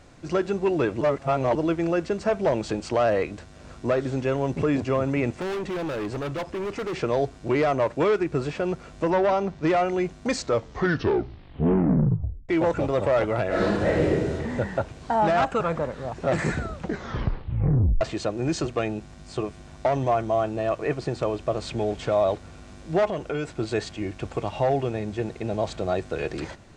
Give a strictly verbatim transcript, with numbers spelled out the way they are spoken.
His legend will live long. Other living legends have long since lagged. Ladies and gentlemen, please join me in falling to your knees and adopting the traditional "we are not worthy" position for the one, the only, Mister Peter. Welcome to the program. uh, now, I thought I got it right. Uh, ask you something. This has been sort of on my mind now ever since I was but a small child. What on earth possessed you to put a Holden engine in an Austin A thirty?